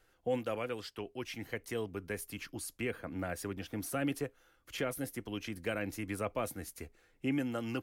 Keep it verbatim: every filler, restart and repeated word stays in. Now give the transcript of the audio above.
Он добавил, что очень хотел бы достичь успеха на сегодняшнем саммите, в частности, получить гарантии безопасности. Именно на